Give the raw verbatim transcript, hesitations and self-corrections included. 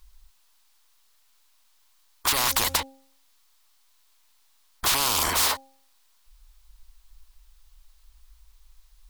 jacket, please,